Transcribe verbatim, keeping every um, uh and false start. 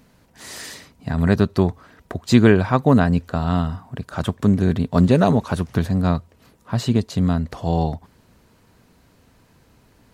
아무래도 또 복직을 하고 나니까 우리 가족분들이 언제나 뭐 가족들 생각하시겠지만 더